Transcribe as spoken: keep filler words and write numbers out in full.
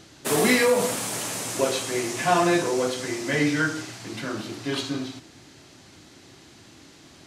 The wheel, what's being counted or what's being measured in terms of distance.